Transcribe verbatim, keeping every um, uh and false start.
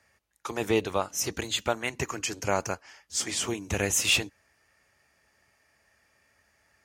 Come vedova si è principalmente concentrata sui suoi interessi scientifici.